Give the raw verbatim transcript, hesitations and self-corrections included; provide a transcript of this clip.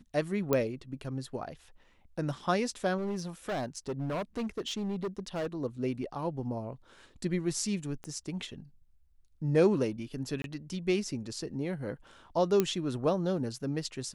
every way to become his wife, and the highest families of France did not think that she needed the title of Lady Albemarle to be received with distinction. No lady considered it debasing to sit near her, although she was well known as the mistress